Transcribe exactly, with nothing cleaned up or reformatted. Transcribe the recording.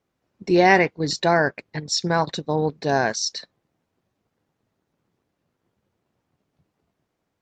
The attic was dark and smelt of old dust.